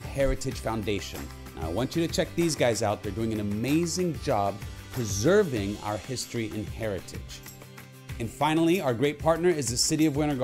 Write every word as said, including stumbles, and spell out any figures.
Heritage Foundation. Now, I want you to check these guys out. They're doing an amazing job preserving our history and heritage. And finally, our great partner is the City of Winter Garden.